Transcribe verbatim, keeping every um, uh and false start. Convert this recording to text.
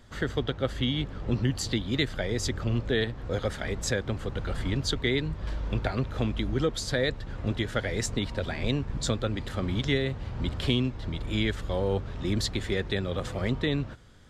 Für Fotografie und nützt ihr jede freie Sekunde eurer Freizeit, um fotografieren zu gehen. Und dann kommt die Urlaubszeit und ihr verreist nicht allein, sondern mit Familie, mit Kind, mit Ehefrau, Lebensgefährtin oder Freundin.